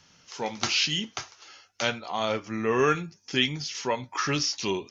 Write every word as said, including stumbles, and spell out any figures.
from the sheep, and I've learned things from Crystal.